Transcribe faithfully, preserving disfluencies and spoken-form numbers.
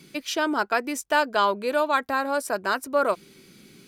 पेक्षा म्हाका दिसता गांवगिरो वाठार हो सदांच बरो.